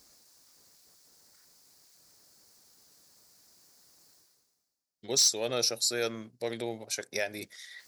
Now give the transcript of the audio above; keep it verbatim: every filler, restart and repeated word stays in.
بص، وانا شخصيا برضو بشك يعني